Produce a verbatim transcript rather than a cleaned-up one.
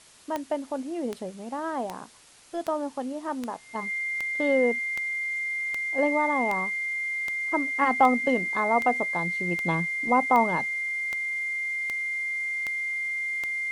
มันเป็นคนที่อยู่เฉยๆไม่ได้อะคือตองเป็นคนที่ทำแบบอ่ะคือเรียกว่าอะไรอะทำอ่ะตองตื่นอ่ะเล่าประสบการณ์ชีวิตนะว่าตองอ่ะ